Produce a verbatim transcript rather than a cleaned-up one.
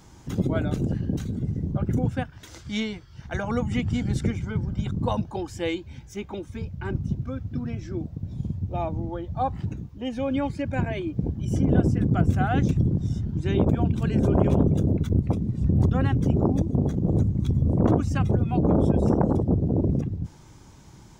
Voilà. Donc il faut faire... Alors l'objectif, et ce que je veux vous dire comme conseil, c'est qu'on fait un petit peu tous les jours. Là, vous voyez, hop, les oignons, c'est pareil. Ici, là, c'est le passage. Vous avez vu entre les oignons. On donne un petit coup, tout simplement comme ceci.